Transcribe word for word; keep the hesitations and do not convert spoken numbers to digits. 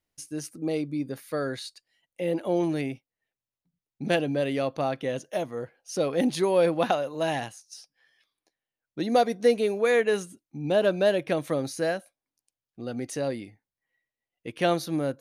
This may be the first and only Meta Meta Y'all podcast ever, so enjoy while it lasts. But you might be thinking, where does Meta Meta come from, Seth? Let me tell you. It comes from a